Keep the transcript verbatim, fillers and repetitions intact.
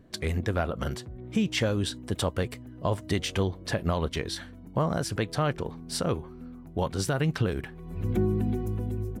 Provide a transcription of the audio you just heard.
in development. He chose the topic of digital technologies. Well, that's a big title. So, what does that include?